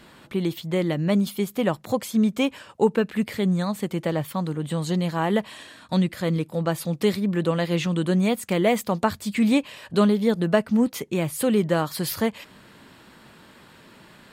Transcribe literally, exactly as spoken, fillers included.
Les fidèles à manifester leur proximité au peuple ukrainien. C'était à la fin de l'audience générale. En Ukraine, les combats sont terribles dans la région de Donetsk, à l'est en particulier, dans les villes de Bakhmout et à Soledar. Ce serait